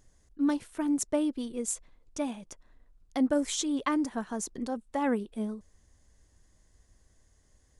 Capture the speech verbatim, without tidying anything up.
My friend's baby is dead, and both she and her husband are very ill.